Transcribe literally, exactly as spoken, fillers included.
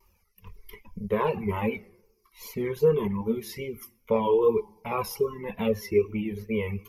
That night, Susan and Lucy follow Aslan as he leaves the inn.